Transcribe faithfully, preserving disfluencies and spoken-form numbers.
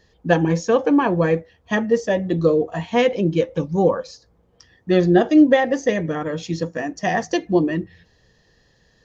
that myself and my wife have decided to go ahead and get divorced. There's nothing bad to say about her. She's a fantastic woman.